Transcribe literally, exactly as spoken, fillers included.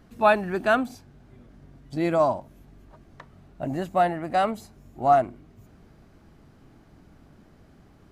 point it becomes zero and this point it becomes one.